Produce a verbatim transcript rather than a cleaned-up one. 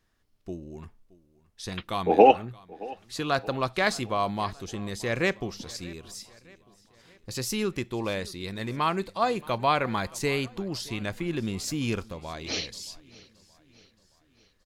puun, sen kameran, Oho. sillä että mulla käsi vaan mahtui sinne ja siellä repussa siirsi. Ja se silti tulee siihen, eli mä oon nyt aika varma, että se ei tuu siinä filmin siirtovaiheessa.